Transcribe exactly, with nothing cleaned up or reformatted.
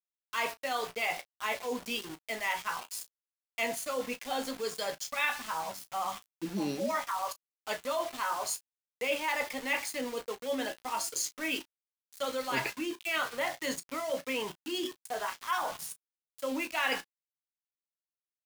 I fell dead. I O D'd in that house. And so because it was a trap house, uh, mm-hmm. a whorehouse, a dope house, they had a connection with the woman across the street. So they're like, okay. we can't let this girl bring heat to the house. So we got to